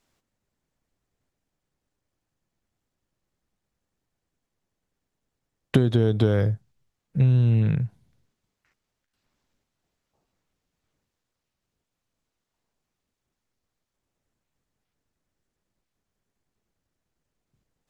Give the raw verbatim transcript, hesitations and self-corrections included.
对对对，嗯，